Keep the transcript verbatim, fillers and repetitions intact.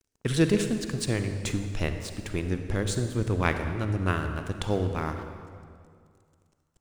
It was a difference concerning two pence between the persons with the wagon and the man at the toll bar.